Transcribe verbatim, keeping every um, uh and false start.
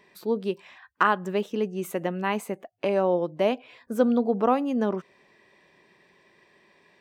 услуги А две хиляди и седемнадесет ЕООД за многобройни нарушения